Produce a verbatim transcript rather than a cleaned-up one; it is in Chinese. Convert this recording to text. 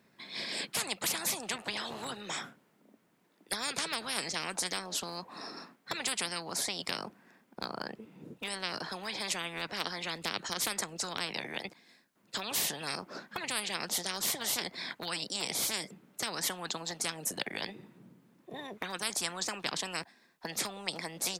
但你不相信你就不要问嘛。然后他们会很想要知道说，他们就觉得我是一个呃约了很会很喜欢约炮、很喜欢打炮、擅长做爱的人。同时呢，他们就很想要知道是不是我也是在我生活中是这样子的人。嗯，然后我在节目上表现的很聪明、很机